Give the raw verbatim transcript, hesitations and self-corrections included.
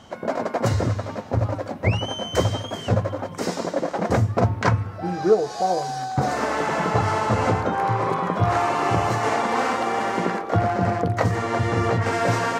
He will follow you.